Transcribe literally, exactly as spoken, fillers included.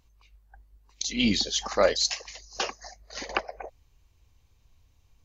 Jesus Christ.